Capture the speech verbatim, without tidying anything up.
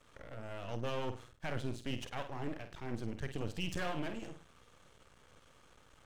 Uh, although Patterson's speech outlined at times in meticulous detail many